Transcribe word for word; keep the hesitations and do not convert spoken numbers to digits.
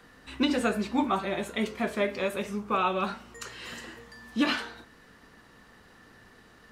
Nicht, dass er es nicht gut macht, er ist echt perfekt, er ist echt super, aber ja.